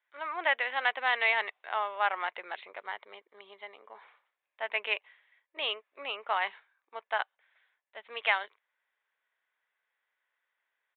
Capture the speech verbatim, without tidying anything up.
No mun täytyy sanoa, että mä en ole ihan ole varma, että ymmärsinkö mä, että mi, mihin se niinku... Tai jotenkin... Niin, niin kai. Mutta... Että mikä on...